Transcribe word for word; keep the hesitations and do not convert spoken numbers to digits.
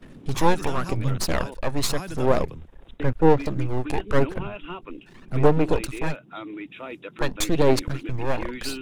He drove the wagon himself every step of the way, and before something would get broken. And when we got to fight, spent two days packing the rocks,